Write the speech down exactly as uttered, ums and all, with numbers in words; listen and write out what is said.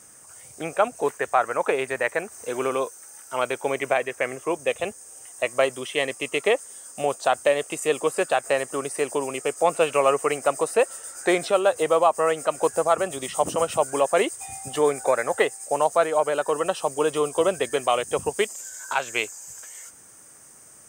Income করতে পারবেন। ওকে, এই যে দেখেন এগুলো হলো আমাদের কমিটি ভাইদের পেমেন্ট প্রুফ। দেখেন এক ভাই দুশো এনএফটি থেকে মোট চারটা এনএফটি সেল করছে, চারটা এনএফটি উনি সেল করে উনি প্রায় পঞ্চাশ ডলার উপর ইনকাম করছে। তো ইনশাল্লাহ এভাবে আপনারা ইনকাম করতে পারবেন যদি সবসময় সবগুলো অফারই জয়েন করেন। ওকে, কোনো অফারই অবহেলা করবেন না, সবগুলো জয়েন করবেন, দেখবেন ভালো একটা প্রফিট আসবে।